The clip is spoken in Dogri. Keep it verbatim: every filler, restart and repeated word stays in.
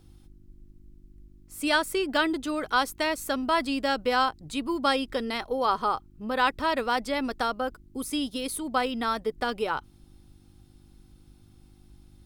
सियासी गंढ जोड़ आस्तै संभाजी दा ब्याह् जिवुबाई कन्नै होआ हा, मराठा रवाजै मताबक उसी येसुबाई नांऽ दित्ता गेआ।